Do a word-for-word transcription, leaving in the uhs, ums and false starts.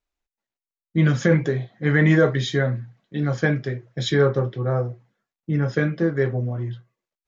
Inocente, he venido a prisión; inocente, he sido torturado; inocente, debo morir.